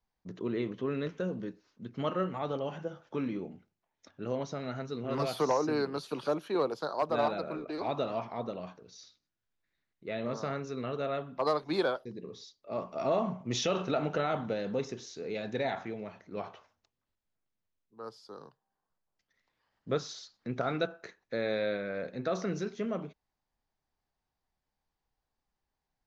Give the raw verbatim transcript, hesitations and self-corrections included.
بتقول ايه؟ بتقول ان انت بت... بتمرن عضله واحده كل يوم. اللي هو مثلا انا هنزل النهارده العب النصف العلوي الصدر النصف بس. الخلفي ولا سا- عضلة لا لا واحدة لا, كل لا. يوم؟ عضله واحده، عضله واحده بس. يعني مثلا اه، هنزل النهارده العب عضلة كبيرة. صدر بس. اه اه مش شرط، لا ممكن العب بايسبس يعني دراع في يوم واحد لوحده. بس آه. بس انت عندك آه... انت اصلا نزلت جيم قبل